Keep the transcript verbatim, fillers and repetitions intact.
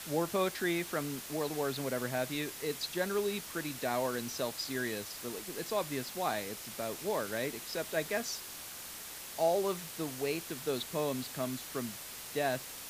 war poetry from World Wars and whatever have you, it's generally pretty dour and self-serious. It's obvious why. It's about war, right? Except I guess all of the weight of those poems comes from death